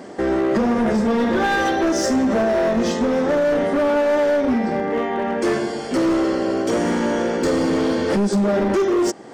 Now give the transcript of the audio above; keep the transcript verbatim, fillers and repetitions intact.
Gone is my legacy, vanished my pride. 'Cause my